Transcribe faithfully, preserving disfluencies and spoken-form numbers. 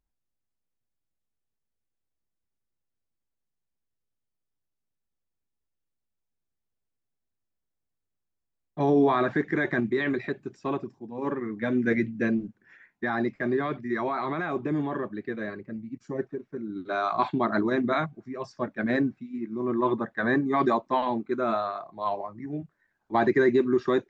هو على فكرة كان بيعمل حتة سلطة خضار جامدة جدا. يعني كان يقعد هو عملها قدامي مرة قبل كده. يعني كان بيجيب شوية فلفل آه، أحمر ألوان بقى، وفي أصفر كمان، في اللون الأخضر كمان، يقعد يقطعهم كده مع بعضيهم. وبعد كده يجيب له شوية